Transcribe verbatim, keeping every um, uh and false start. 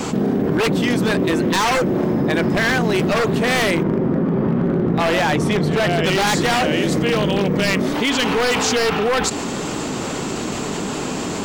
Rick Huseman is out and apparently okay. Oh yeah, I see him stretching yeah, the back out. Yeah, he's feeling a little pain. He's in great shape. Works.